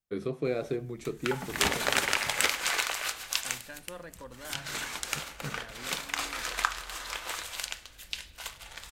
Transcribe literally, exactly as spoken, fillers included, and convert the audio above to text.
Eso fue hace mucho tiempo. Alcanzo a recordar que había